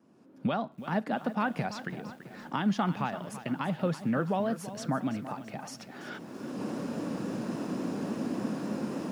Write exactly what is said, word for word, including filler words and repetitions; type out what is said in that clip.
Well, I've got the podcast for you. I'm Sean Pyles, and I host NerdWallet's Smart Money Podcast.